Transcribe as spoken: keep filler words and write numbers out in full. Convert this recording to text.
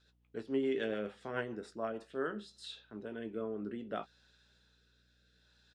Let me uh, find the slide first, and then I go and read that.